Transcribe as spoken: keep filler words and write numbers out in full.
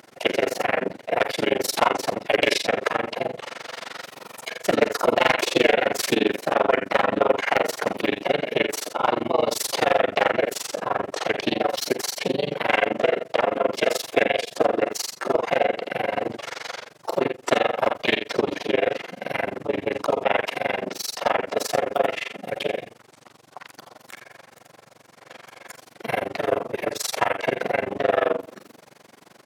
pages and actually install some additional content. So let's go back here and see if our download has completed. It's almost uh, done. It's on thirteen of sixteen and the download just finished. So let's go ahead and click the update tool here and we will go back and start the server again. And uh, we have started and uh,